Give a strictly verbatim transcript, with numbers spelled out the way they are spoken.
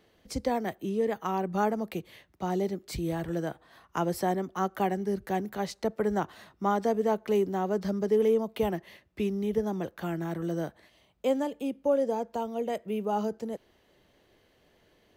ാണ് ഈ ഒരു ആർഭാടമൊക്കെ പലരും ചെയ്യാറുള്ളത്. അവസാനം ആ കടം തീർക്കാൻ കഷ്ടപ്പെടുന്ന മാതാപിതാക്കളെയും നവദമ്പതികളെയും ഒക്കെയാണ് പിന്നീട് നമ്മൾ കാണാറുള്ളത്. എന്നാൽ ഇപ്പോൾ ഇതാ തങ്ങളുടെ വിവാഹത്തിന്